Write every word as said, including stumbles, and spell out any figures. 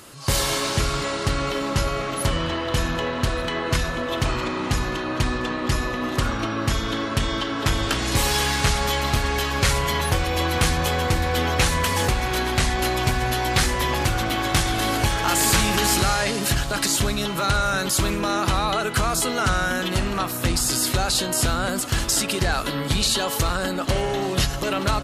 Like a swinging vine, swing my heart across the line. In my face is flashing signs. Seek it out and ye shall find. Old, but I'm not